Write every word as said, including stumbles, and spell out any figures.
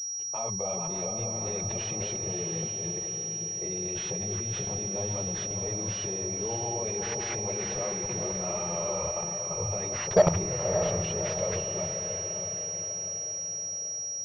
אבא, בימים קשים שכאלה, שאני מבין שפונים להם אנשים אלו שלא פוסקים על ישר בכיוון אותה עסקה, אני חושב שהעסקה הזאת לה.